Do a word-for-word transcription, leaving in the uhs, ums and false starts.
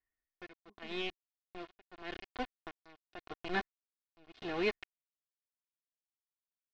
pero pues ahí me gusta comer rico, pues la cocina, y dije, le voy a